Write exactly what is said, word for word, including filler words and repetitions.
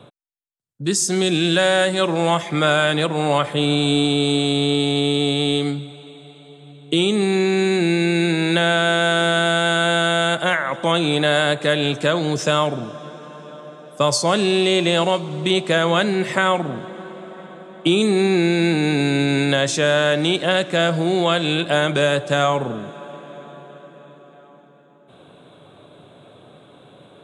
بسم الله الرحمن الرحيم إنا أعطيناك الكوثر فصل لربك وانحر إن شانئك هو الأبتر.